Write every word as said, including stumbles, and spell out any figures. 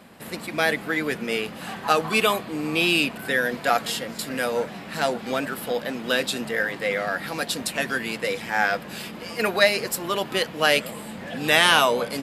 I think you might agree with me. Uh, we don't need their induction to know how wonderful and legendary they are, how much integrity they have. In a way, it's a little bit like now in